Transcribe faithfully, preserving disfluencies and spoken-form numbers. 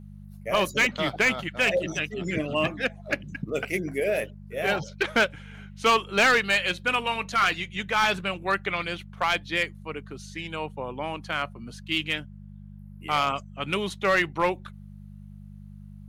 Guys, oh, thank you, thank you, thank you, thank you. Along, looking good. Yeah. Yes. So, Larry, man, it's been a long time. You you guys have been working on this project for the casino for a long time for Muskegon. Yes. Uh, a news story broke